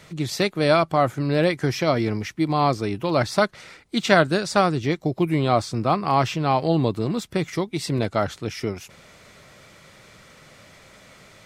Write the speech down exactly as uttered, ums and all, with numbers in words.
girsek veya parfümlere köşe ayırmış bir mağazayı dolaşsak içeride sadece koku dünyasından aşina olmadığımız pek çok isimle karşılaşıyoruz.